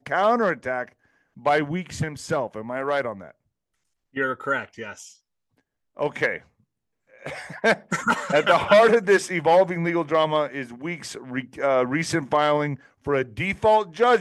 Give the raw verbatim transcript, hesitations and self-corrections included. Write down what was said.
counterattack by Weeks himself. Am I right on that? You're correct, yes. Okay. At the heart of this evolving legal drama is Weeks' re- uh, recent filing for a default judgment